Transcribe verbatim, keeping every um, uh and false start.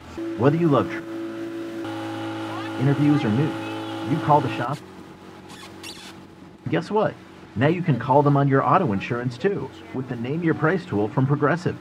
Whether you love tr- interviews or news, you call the shots. Guess what? Now you can call them on your auto insurance too with the Name Your Price tool from Progressive.